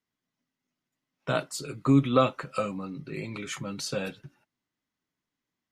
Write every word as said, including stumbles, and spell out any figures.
"That's a good luck omen," the Englishman said.